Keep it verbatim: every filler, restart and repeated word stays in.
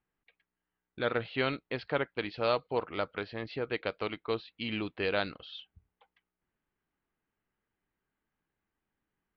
La región es caracterizada por la presencia de católicos y luteranos.